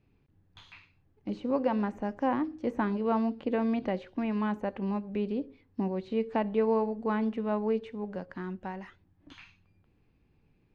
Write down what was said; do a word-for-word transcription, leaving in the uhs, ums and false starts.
Ekibuga Masaka kisangibwa mu kilomita kikumi mu asatu mu bbiri mu bukiikaddyo bw'obugwanjuba bw'ekibuga Kampala.